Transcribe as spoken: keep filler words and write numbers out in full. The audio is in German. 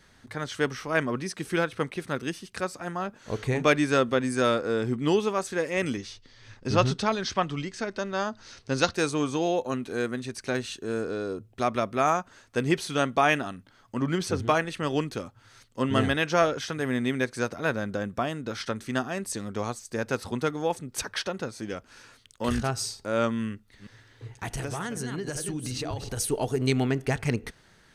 kann das schwer beschreiben, aber dieses Gefühl hatte ich beim Kiffen halt richtig krass einmal. Okay. Und bei dieser, bei dieser äh, Hypnose war es wieder ähnlich. Es mhm. war total entspannt, du liegst halt dann da, dann sagt er so, so, und äh, wenn ich jetzt gleich äh, bla bla bla, dann hebst du dein Bein an und du nimmst mhm. das Bein nicht mehr runter. Und mein ja. Manager stand irgendwie daneben, der hat gesagt, Alter, dein, dein Bein, das stand wie eine Eins, Junge. Du hast, der hat das runtergeworfen, zack, stand das wieder. Und, krass. Ähm, Alter, das Wahnsinn, ne? dass du dich auch, dass du auch in dem Moment gar keine